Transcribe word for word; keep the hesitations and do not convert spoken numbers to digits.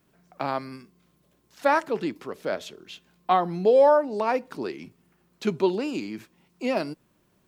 um, faculty professors are more likely to believe in